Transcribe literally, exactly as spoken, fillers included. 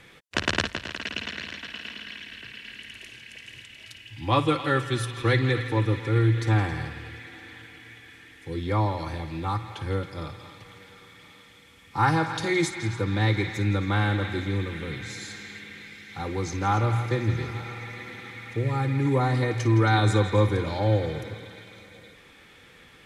Mother Earth is pregnant for the third time, for y'all have knocked her up. I have tasted the maggots in the mind of the universe. I was not offended, for I knew I had to rise above it all.